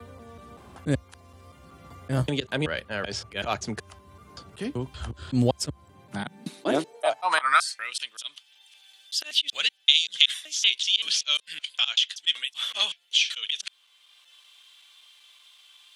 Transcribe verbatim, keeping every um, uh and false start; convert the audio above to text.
Yeah. Yeah. I'm gonna get. I mean, right. All right. Got some. Okay. What's up? What? Yep. Oh man, I don't know. Roasting or something. What did A say? Gosh, because maybe. Oh, Cody.